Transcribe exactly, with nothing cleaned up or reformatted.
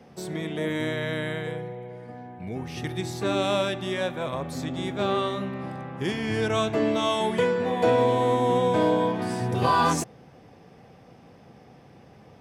Mylėk, mūsų širdise Dieve apsigyvenk ir atnaujink mus.